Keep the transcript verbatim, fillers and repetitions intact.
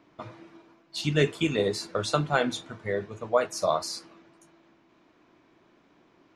Chilaquiles are sometimes prepared with a white sauce.